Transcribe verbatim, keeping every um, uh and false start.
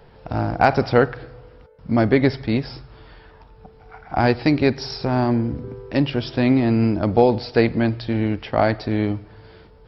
Uh, Ataturk, my biggest piece. I think it's um, interesting and a bold statement to try to